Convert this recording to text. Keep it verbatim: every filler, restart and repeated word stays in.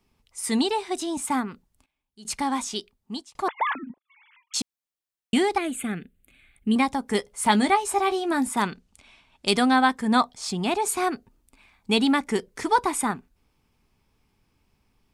すみれ夫人さん、市川市みちこ雄大さん、港区侍サラリーマンさん、江戸川区のしげるさん、練馬区久保田さん。